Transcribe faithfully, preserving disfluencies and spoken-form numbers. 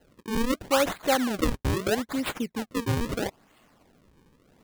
first term मध्ये टेबलची स्थिती किती आहे